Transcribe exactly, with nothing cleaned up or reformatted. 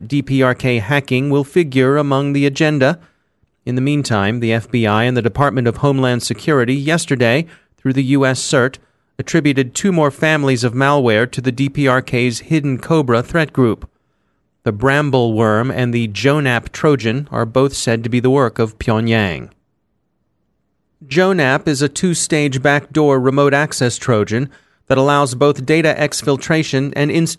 D P R K hacking will figure among the agenda. In the meantime, the F B I and the Department of Homeland Security yesterday, through the U S CERT, attributed two more families of malware to the D P R K's Hidden Cobra threat group. The Bramble Worm and the Jonap Trojan are both said to be the work of Pyongyang. Jonap is a two-stage backdoor remote access Trojan that allows both data exfiltration and instantly